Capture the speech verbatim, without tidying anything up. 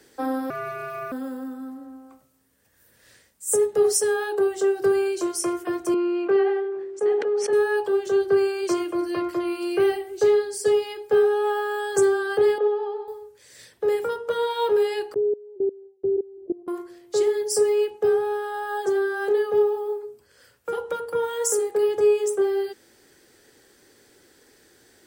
C'est pour ça qu'aujourd'hui je suis fatiguée. C'est pour ça qu'aujourd'hui je voudrais crier. Je ne suis pas un héros, mais faut pas m'écouter. Je ne suis pas un héros, faut pas croire ce que disent les